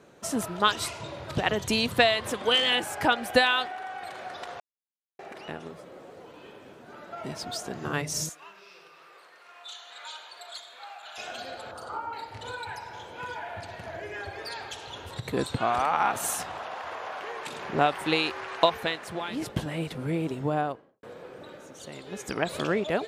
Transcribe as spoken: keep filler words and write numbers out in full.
This is much better defense. Winners comes down. This was the nice. Good pass. Lovely offense. He's played really well. As I say, Mister Referee, don't